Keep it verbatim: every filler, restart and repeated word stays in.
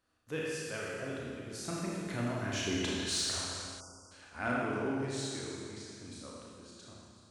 This very evidently was something for Colonel Ashley to discover, and with all his skill he set himself to this task.